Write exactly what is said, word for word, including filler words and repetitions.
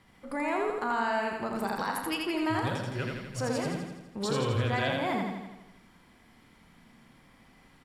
program. Uh, what was that? Last week we met. Yep. yep. So yeah, we're so diving in.